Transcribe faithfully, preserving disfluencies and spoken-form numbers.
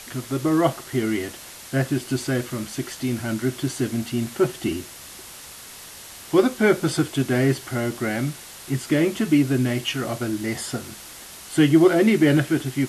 of the Baroque period, that is to say from sixteen hundred to seventeen fifty. For the purpose of today's program, it's going to be the nature of a lesson. So you will only benefit if you